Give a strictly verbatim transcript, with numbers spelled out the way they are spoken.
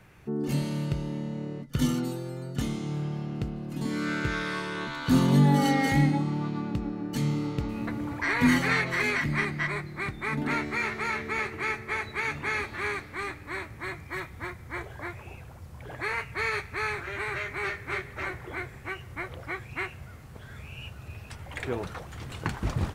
Kill him.